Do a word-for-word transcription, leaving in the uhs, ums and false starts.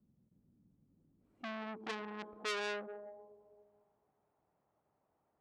新加坡